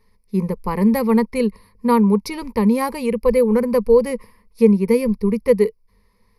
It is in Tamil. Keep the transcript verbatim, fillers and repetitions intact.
இந்த பரந்த வனத்தில் நான் முற்றிலும் தனியாக இருப்பதை உணர்ந்தபோது என் இதயம் துடித்தது.